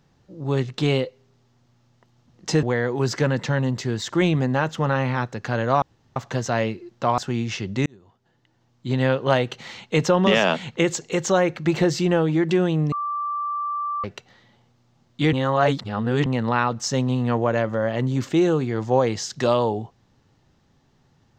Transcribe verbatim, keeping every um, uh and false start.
would get to where it was going to turn into a scream, and that's when I had to cut it off because I thought that's what you should do. You know, like it's almost yeah. it's it's like because you know you're doing the, like you're you know like you know moving and loud singing or whatever, and you feel your voice go